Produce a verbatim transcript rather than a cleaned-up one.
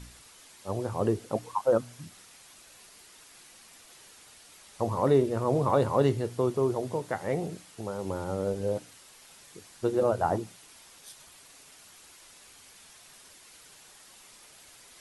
Ông cứ hỏi đi, ông hỏi không? Không hỏi đi, không muốn hỏi thì hỏi đi, tôi tôi không có cản mà mà tôi cho là đại.